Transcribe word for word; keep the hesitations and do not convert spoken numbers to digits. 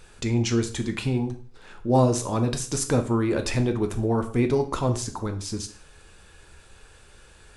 dangerous to the king, was, on its discovery, attended with more fatal consequences.